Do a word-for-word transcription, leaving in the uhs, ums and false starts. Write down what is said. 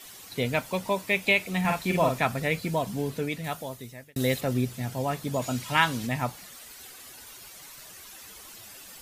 เสียงกับก็ก็แก๊กๆนะครับคีย์บอร์ดกลับมาใช้คีย์บอร์ดบลูสวิตช์นะครับปกติใช้เป็นเลสสวิตช์นะครับเพราะว่าคีย์บอร์ดมันพลั่งนะครับ